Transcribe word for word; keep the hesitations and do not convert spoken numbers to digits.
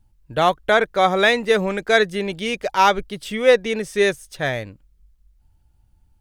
Doctor कहलनि जे हुनकर जिनगीक आब किछुए दिन शेष छनि।